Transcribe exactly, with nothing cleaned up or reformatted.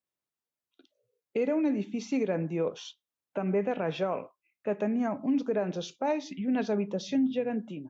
Era un edifici grandiós, també de rajol, que tenia uns grans espais i unes habitacions gegantines.